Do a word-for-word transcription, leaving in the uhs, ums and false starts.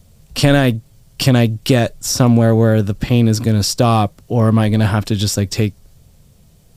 can I can I get somewhere where the pain is going to stop, or am I going to have to just like take